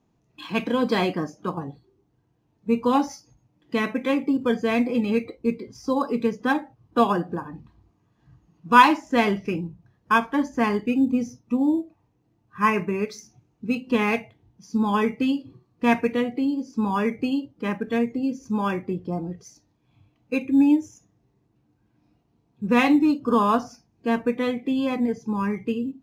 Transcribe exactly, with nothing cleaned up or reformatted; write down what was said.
heterozygous doll. Because capital T present in it, it so it is the tall plant. By selfing, after selfing these two hybrids, we get small t, capital T, small t, capital T, small t gametes. It means when we cross capital T and small t,